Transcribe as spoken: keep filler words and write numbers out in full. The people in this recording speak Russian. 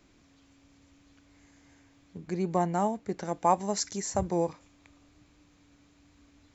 грибанал петропавловский собор